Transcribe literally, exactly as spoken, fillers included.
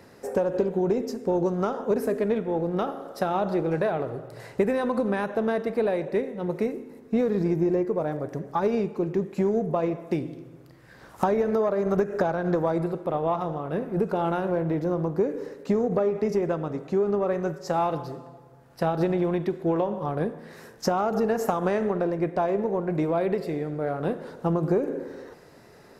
സ്ഥലത്തിൽ കൂടി പോകുന്ന ഒരു സെക്കൻഡിൽ പോകുന്ന ചാർജുകളുടെ അളവ്. ഇതിനെ നമുക്ക് മാത്തമാറ്റിക്കലായിട്ട് നമുക്ക് ഈ ഒരു രീതിയിലേക്ക് പറയാൻ പറ്റും. I equal to Q by T. I എന്ന് പറയുന്നത് കറന്റ്, വൈദ്യുത പ്രവാഹമാണ്. ഇത് കാണാൻ വേണ്ടിയിട്ട് നമുക്ക് ക്യൂ ബൈ ടി ചെയ്താൽ മതി. ക്യൂ എന്ന് പറയുന്നത് ചാർജ്, ചാർജിന്റെ യൂണിറ്റ് കൂളോം ആണ്. ചാർജിനെ സമയം കൊണ്ട് അല്ലെങ്കിൽ ടൈം കൊണ്ട് ഡിവൈഡ് ചെയ്യുമ്പോഴാണ് നമുക്ക്